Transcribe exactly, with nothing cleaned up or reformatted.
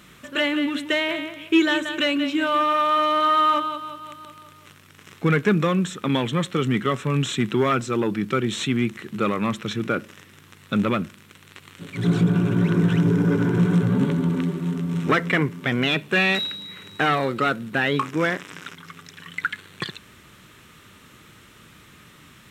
Les prenc vostè i les prenc jo. Connectem, doncs, amb els nostres micròfons situats a l'auditori cívic de la nostra ciutat. Endavant. La campaneta, el got d'aigua...